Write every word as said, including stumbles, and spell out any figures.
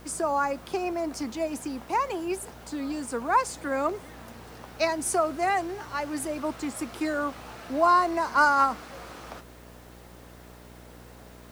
So I came into JCPenney's to use the restroom, and so then I was able to secure one uh,